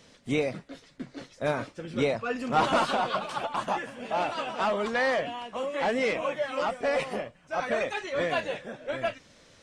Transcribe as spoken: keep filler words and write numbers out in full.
예. 야, 잠시만, 예. 빨리 좀. 아, 아, 아, 원래. 아니, 앞에. 자, 앞에, 여기까지, 여기까지. 예. 여기까지.